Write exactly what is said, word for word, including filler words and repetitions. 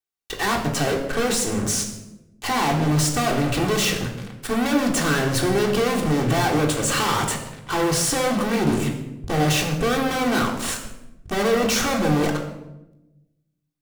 to appetite persons had in a starving condition. For many times when they gave me that which was hot, I was so greedy that I should burn my mouth, that it would trouble me